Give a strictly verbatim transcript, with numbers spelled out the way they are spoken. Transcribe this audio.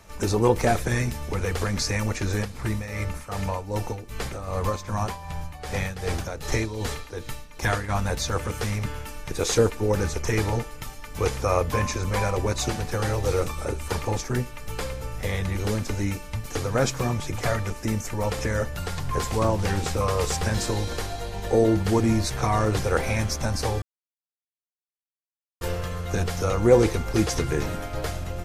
There's a little cafe where they bring sandwiches in pre-made from a local uh, restaurant, and they've got tables that carry on that surfer theme. It's a surfboard, it's a table with uh, benches made out of wetsuit material that are uh, for upholstery. And you go into the to the restrooms, you carry the theme throughout there as well. There's uh, stenciled old Woody's cars that are hand stenciled that uh, really completes the vision.